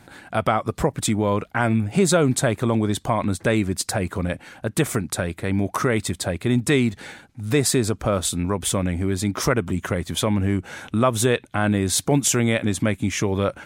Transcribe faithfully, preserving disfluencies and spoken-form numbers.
about the property world and his own take, along with his partner's David's take on it, a different take, a more creative take. And indeed, this is a person, Rob Sonning, who is incredibly creative, someone who loves it and is sponsoring it and is making sure that